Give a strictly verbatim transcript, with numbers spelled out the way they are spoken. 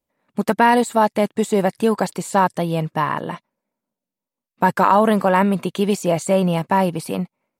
mutta päällysvaatteet pysyivät tiukasti saattajien päällä. Vaikka aurinko lämmitti kivisiä seiniä päivisin,